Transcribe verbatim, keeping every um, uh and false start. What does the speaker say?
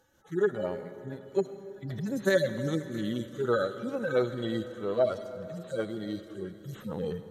그러나, 꼭, it didn't say I believe the Easter, even though the Easter was, it didn't say the Easter differently.